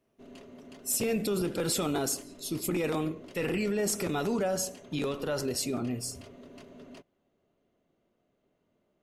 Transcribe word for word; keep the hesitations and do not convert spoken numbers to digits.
Cientos de personas sufrieron terribles quemaduras y otras lesiones.